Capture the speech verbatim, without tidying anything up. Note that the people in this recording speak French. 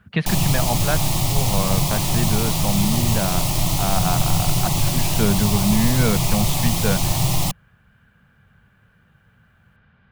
Qu'est-ce que tu mets en place pour, heu, passer de cent mille à à à à plus, heu, de revenus, heu, puis ensuite, heu